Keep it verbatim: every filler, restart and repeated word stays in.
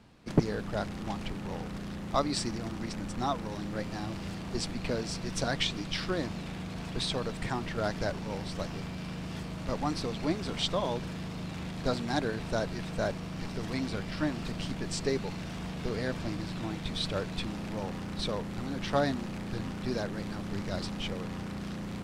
the aircraft want to roll. Obviously the only reason it's not rolling right now is because it's actually trimmed to sort of counteract that roll slightly. But once those wings are stalled, it doesn't matter if that if that if the wings are trimmed to keep it stable, the airplane is going to start to roll. So I'm going to try and do that right now for you guys and show it.